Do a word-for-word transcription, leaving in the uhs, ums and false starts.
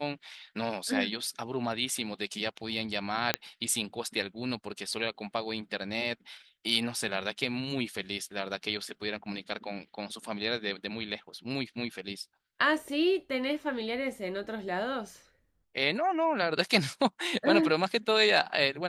No, o sea, ellos abrumadísimos de que ya podían llamar y sin coste alguno porque solo era con pago de internet. Y no sé, la verdad que muy feliz, la verdad que ellos se pudieran comunicar con, con sus familiares de, de muy lejos, muy, muy feliz. Ah, sí, ¿tenés familiares en otros lados? Eh, no, no, la verdad es que no. Bueno, pero más que todo ella, eh, bueno,